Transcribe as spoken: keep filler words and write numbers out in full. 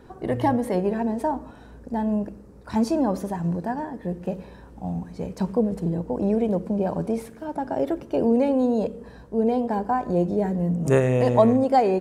이렇게 하면서 얘기를 하면서 나는 관심이 없어서 안 보다가 그렇게 어 이제 적금을 들려고 이율이 높은 게 어디 있을까 하다가 이렇게 은행이 은행가가 얘기하는 네. 언니가 얘기